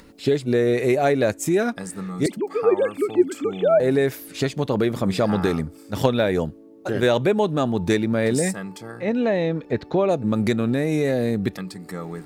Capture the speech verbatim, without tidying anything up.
שיש ל-איי איי להציע, יש אלף שש מאות ארבעים וחמישה מודלים, נכון להיום. והרבה מאוד מהמודלים האלה, אין להם את כל המנגנוני